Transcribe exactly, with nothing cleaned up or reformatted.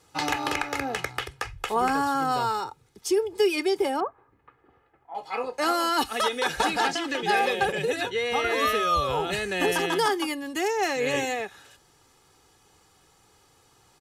와, 지금도 예매돼요? 어, 바로, 바로 아, 예매 가시면 됩니다. 네. 네. 예. 바로 해주세요. 네네. 어, 장난 아니겠는데? 네. 예.